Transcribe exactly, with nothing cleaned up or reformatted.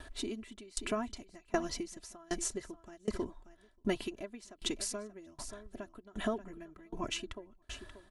She introduced dry technicalities of science little by little, making every subject so real that I could not help remembering what she taught.